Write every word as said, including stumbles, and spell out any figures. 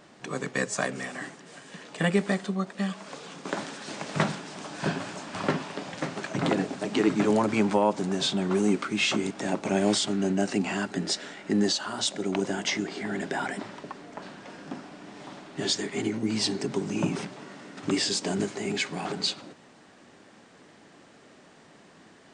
or their bedside manner. Can I get back to work now? I get it. I get it. You don't want to be involved in this, and I really appreciate that, but I also know nothing happens in this hospital without you hearing about it. Is there any reason to believe Lisa's done the things Robin's